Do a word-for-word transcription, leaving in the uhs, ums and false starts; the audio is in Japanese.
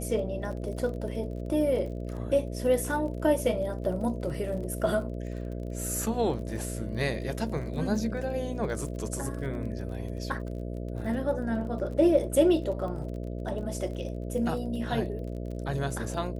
生になってちょっと減って、はい、えそれさんかい生になったらもっと減るんですか？そうですね。いや多分同じぐらいのがずっと続くんじゃないでしょうか。はい、なるほどなるほど。でゼミとかもありましたっけ？ゼミに入る？あ、はい、ありますね。さん